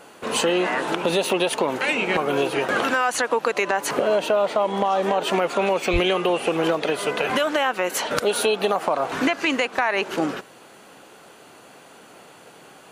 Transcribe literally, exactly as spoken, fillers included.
Și sunt destul de scump, mă gândesc eu. Dumneavoastră cu cât îi dați? Așa, așa mai mari și mai frumoși, un milion două sute, un milion trei sute. De unde aveți? Sunt din afară. Depinde care-i cum.